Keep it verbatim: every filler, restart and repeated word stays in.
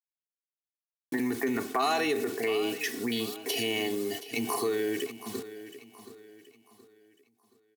And within the body of the page, we can include